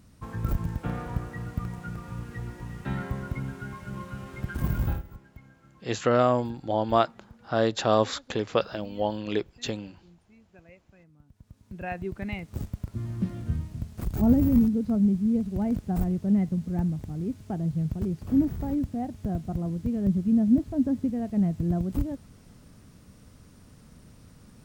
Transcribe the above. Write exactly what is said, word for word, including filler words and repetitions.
Isadhora Mohamed, Hugh Charles Clifford and Wong Lip Chin. Ràdio Canet. Hola i benvinguts als migdies guais de Ràdio Canet, un programa feliç per a gent feliç. Un espai ofert per la botiga de joguines més fantàstica de Canet, la botiga